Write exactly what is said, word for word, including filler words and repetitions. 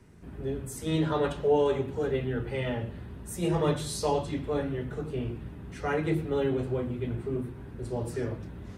seeing how much oil you put in your pan, see how much salt you put in your cooking. Try to get familiar with what you can improve as well too.